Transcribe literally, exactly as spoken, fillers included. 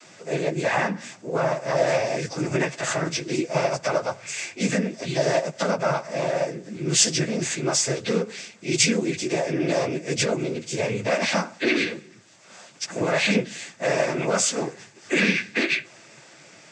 يعني ويكون هناك تخرج للطلبة. إذا الطلبة المسجلين في ماستر دو يجيوا ابتداء جاوا من ابتداء البارحة وراح نواصلوا